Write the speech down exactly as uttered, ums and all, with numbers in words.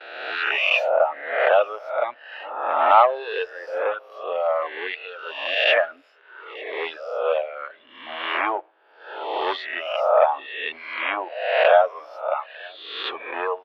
Kazakhstan. Now, as I said, uh, we have a good chance with uh, new Uzbekistan and new Kazakhstan to build